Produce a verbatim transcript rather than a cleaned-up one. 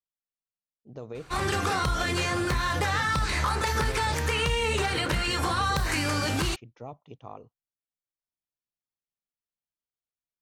The Way. Он другого не надо, он такой, как ты, я люблю его, ты улыбнись. She dropped it all.